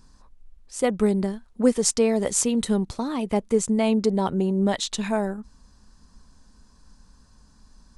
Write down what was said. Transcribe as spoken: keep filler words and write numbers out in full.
said Brenda, with a stare that seemed to imply that this name did not mean much to her.